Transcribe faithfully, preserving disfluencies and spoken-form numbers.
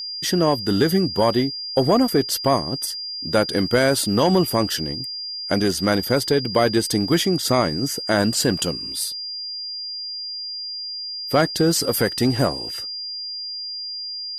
of the living body or one of its parts that impairs normal functioning and is manifested by distinguishing signs and symptoms. Factors affecting health.